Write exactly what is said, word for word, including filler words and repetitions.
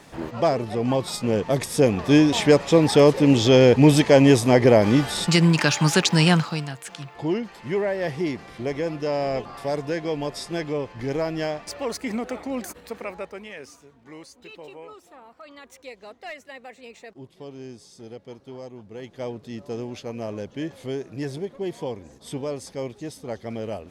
Bardzo mocne akcenty, świadczące o tym, że muzyka nie zna granic. Dziennikarz muzyczny Jan Chojnacki. Kult Uriah Heep, legenda twardego, mocnego grania. Z polskich no to kult, co prawda to nie jest blues typowo. Dzieci bluesa Chojnackiego, to jest najważniejsze. Utwory z repertuaru Breakout i Tadeusza Nalepy w niezwykłej formie. Suwalska Orkiestra Kameralna.